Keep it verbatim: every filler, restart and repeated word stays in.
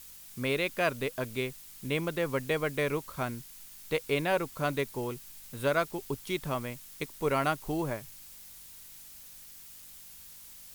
ਮੇਰੇ ਘਰ ਦੇ ਅੱਗੇ ਨਿੰਮ ਦੇ ਵੱਡੇ ਵੱਡੇ ਰੁੱਖ ਹਨ, ਤੇ ਇਹਨਾਂ ਰੁੱਖਾਂ ਦੇ ਕੋਲ ਜ਼ਰਾ ਕੁ ਉੱਚੀ ਥਾਵੇਂ ਇੱਕ ਪੁਰਾਣਾ ਖੂਹ ਹੈ.